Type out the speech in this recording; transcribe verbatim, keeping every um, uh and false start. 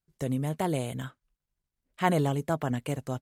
tyttö nimeltä Leena. Hänellä oli tapana kertoa